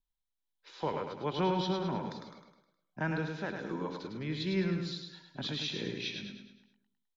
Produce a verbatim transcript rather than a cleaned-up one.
Follett was also an author and a Fellow of the Museums Association.